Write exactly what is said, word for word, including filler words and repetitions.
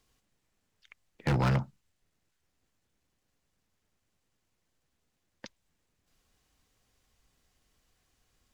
Qué bueno.